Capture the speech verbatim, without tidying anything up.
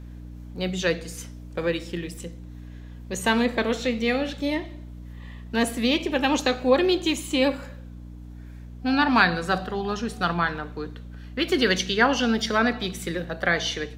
Не обижайтесь, поварихи Люси. Вы самые хорошие девушки на свете, потому что кормите всех. Ну, нормально, завтра уложусь, нормально будет. Видите, девочки, я уже начала на пиксель отращивать.